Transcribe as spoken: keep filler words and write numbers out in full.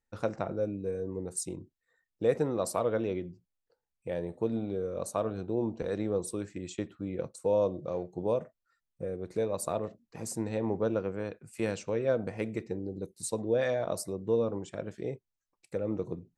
دخلت على المنافسين، لقيت ان الاسعار غالية جدا. يعني كل اسعار الهدوم تقريبا، صيفي شتوي اطفال او كبار، آه، بتلاقي الاسعار تحس ان هي مبالغ في- فيها شوية، بحجة ان الاقتصاد واقع، اصل الدولار مش عارف ايه الكلام ده كله.